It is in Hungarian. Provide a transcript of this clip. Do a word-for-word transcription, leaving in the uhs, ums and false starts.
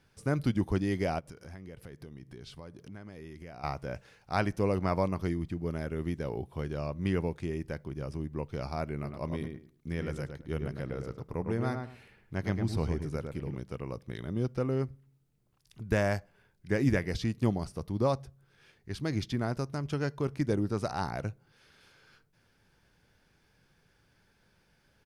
Azt nem tudjuk, hogy ége át hengerfejtömítés, vagy nem-e ége át, de állítólag már vannak a YouTube-on erről videók, hogy a Milwaukee-eitek, ugye az új blokkja a Hardennak, aminél ezek jönnek elő ezek a problémák. Nekem huszonhétezer kilométer alatt még nem jött elő, de, de idegesít, nyomaszt a tudat, és meg is csináltatnám, csak ekkor kiderült az ár.